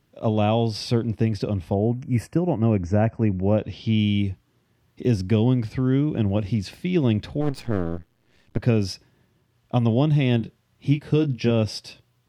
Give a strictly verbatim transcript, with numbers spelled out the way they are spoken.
allows certain things to unfold, you still don't know exactly what he is going through and what he's feeling towards her, because on the one hand, he could just